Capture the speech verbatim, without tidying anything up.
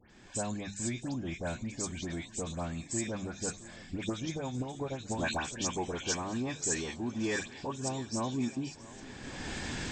Pełnię світу літатників дев'ятсот dvainsedemdeset je doživel mnogo razvojnih. Na takšno povpraševanje se je Goodyear odzval z novim